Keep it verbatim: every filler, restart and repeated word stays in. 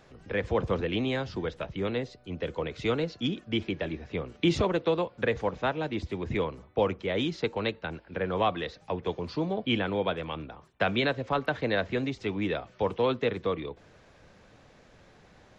Refuerzos de línea, subestaciones, interconexiones y digitalización. Y sobre todo, reforzar la distribución, porque ahí se conectan renovables, autoconsumo y la nueva demanda. También hace falta generación distribuida por todo el territorio.